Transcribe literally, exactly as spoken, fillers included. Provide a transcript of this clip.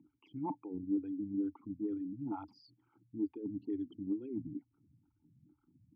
chapel where they gathered for daily mass was dedicated to Our Lady.